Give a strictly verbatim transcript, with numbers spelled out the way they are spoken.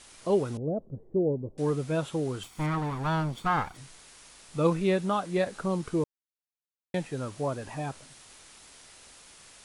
Owen leapt ashore before the vessel was fairly alongside, though he had not yet come to a comprehension of what had happened.